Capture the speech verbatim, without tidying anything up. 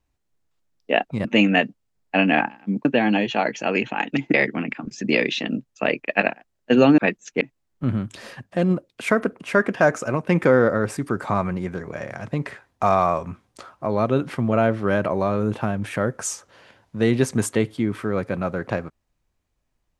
Yeah, yeah. The thing that I don't know. If there are no sharks, I'll be fine when it comes to the ocean. It's like I don't, as long as I'm scared. Mm-hmm. And shark shark attacks, I don't think are, are super common either way. I think um a lot of from what I've read, a lot of the time sharks they just mistake you for like another type of